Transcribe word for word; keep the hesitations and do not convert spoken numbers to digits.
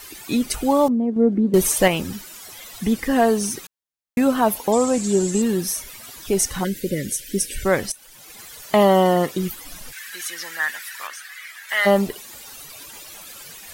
it will never be the same, because you have already lose his confidence, his trust, and if this is a man, of course, and